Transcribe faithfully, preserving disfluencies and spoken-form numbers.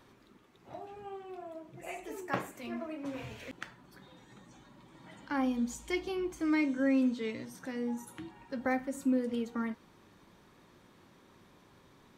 It's disgusting. I am sticking to my green juice because the breakfast smoothies weren't.